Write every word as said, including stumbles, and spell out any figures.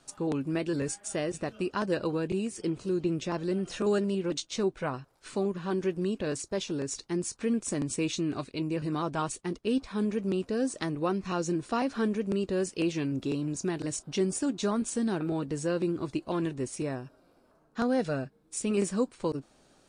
Gold medalist says that the other awardees including javelin thrower Neeraj Chopra, four hundred meter specialist and sprint sensation of India Hima Das and eight hundred meters and one thousand five hundred meters Asian Games medalist Jinsu Johnson are more deserving of the honour this year. However, Singh is hopeful.